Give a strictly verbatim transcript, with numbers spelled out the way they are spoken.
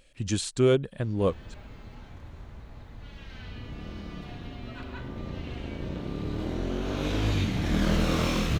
He just stood and looked.